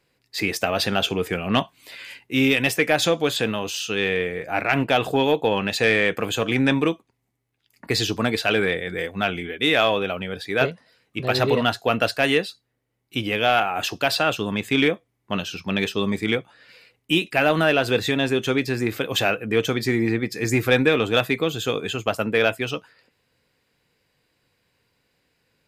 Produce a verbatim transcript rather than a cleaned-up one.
si estabas en la solución o no. Y en este caso, pues se nos eh, arranca el juego con ese profesor Lindenbrook, que se supone que sale de, de una librería o de la universidad, sí, y pasa por unas cuantas calles y llega a su casa, a su domicilio. Bueno, se supone que es su domicilio. Y cada una de las versiones de ocho bits es diferente, o sea, de ocho bits y dieciséis bits es diferente, o los gráficos, eso, eso es bastante gracioso.